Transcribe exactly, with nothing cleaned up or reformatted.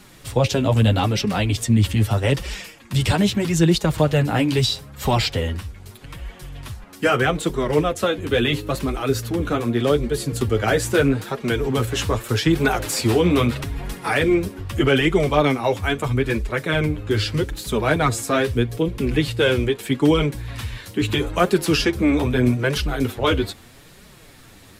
vorstellen, auch wenn der Name schon eigentlich ziemlich viel verrät. Wie kann ich mir diese Lichterfahrt denn eigentlich vorstellen? Ja, wir haben zur Corona-Zeit überlegt, was man alles tun kann, um die Leute ein bisschen zu begeistern. Hatten wir in Oberfischbach verschiedene Aktionen und eine Überlegung war dann auch einfach mit den Treckern geschmückt zur Weihnachtszeit mit bunten Lichtern, mit Figuren durch die Orte zu schicken, um den Menschen eine Freude zu